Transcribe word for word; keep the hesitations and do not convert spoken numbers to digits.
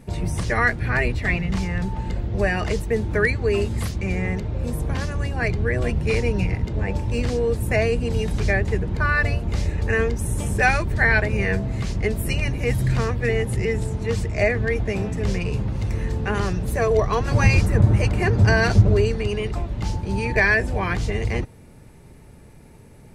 to start potty training him. Well, it's been three weeks and he's finally like really getting it. Like he will say he needs to go to the potty, and I'm so proud of him, and seeing his confidence is just everything to me. Um, so we're on the way to pick him up, we meaning you guys watching, and